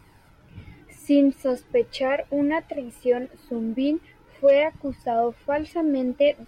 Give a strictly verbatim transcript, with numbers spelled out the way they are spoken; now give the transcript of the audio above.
Sin sospechar una traición, Zubin fue acusado falsamente